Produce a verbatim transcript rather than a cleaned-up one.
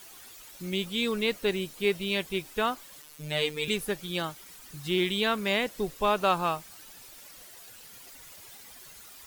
मिगी उ'नें तरीके दियां टिकटां नेईं मिली सकियां जेह्ड़ियां में तुप्पा दा हा।